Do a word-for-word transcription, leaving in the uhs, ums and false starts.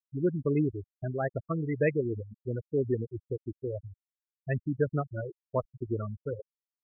You wouldn't believe it, and like a hungry beggar woman when a full dinner is put before her, and she does not know what to begin on first.